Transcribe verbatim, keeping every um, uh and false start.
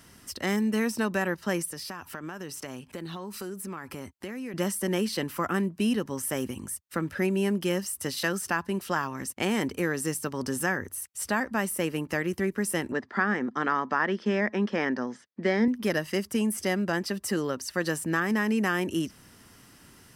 And there's no better place to shop for Mother's Day than Whole Foods Market. They're your destination for unbeatable savings, from premium gifts to show-stopping flowers and irresistible desserts. Start by saving thirty-three percent with Prime on all body care and candles. Then get a fifteen stem bunch of tulips for just nine ninety-nine each.